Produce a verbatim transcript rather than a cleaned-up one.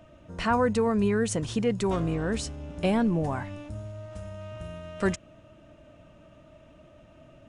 power door mirrors and heated door mirrors, and more.